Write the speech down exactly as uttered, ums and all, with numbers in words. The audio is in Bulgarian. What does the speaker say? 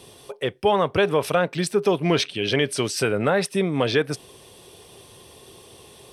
е по-напред в ранг листата от мъжкия. Жените са от седемнайсети, мъжете